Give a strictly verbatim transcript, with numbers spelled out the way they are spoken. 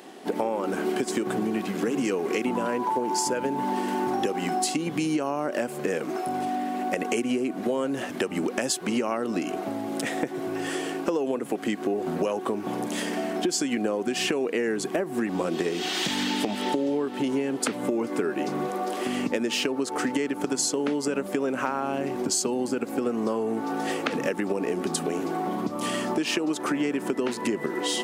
On Pittsfield Community Radio, eighty-nine point seven W T B R F M and eighty-eight point one W S B R Lee. Hello, wonderful people. Welcome. Just so you know, this show airs every Monday from four p.m. to four thirty. And this show was created for the souls that are feeling high, the souls that are feeling low, and everyone in between. This show was created for those givers,